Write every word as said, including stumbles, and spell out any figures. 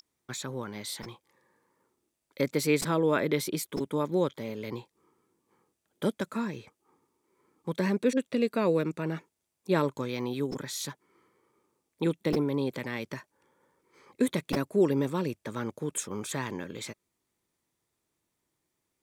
huoneessani. Ette siis halua edes istuutua vuoteelleni. Totta kai. Mutta hän pysytteli kauempana, jalkojeni juuressa. Juttelimme niitä näitä. Yhtäkkiä kuulimme valittavan kutsun säännölliset.